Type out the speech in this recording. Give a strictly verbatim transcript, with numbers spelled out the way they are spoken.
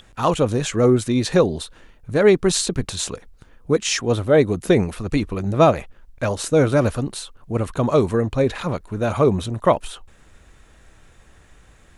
Out of this rose these hills, very precipitously, which was a very good thing for the people in the valley, else those elephants would have come over and played havoc with their homes and crops.